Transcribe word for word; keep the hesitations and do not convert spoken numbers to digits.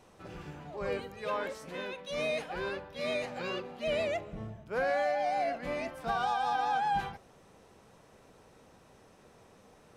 With your snooky, ookie, ookie, baby talk.